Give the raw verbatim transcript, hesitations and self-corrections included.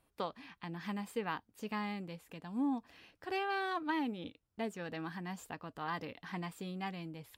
とあの話は違うんですけども、これは前にラジオでも話したことある話になるんです